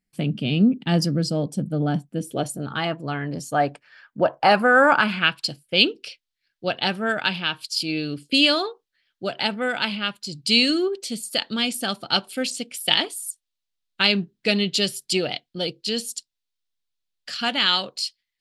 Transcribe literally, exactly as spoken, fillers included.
thinking as a result of the le- this lesson I have learned is like, whatever I have to think, whatever I have to feel, whatever I have to do to set myself up for success, I'm going to just do it. Like, just cut out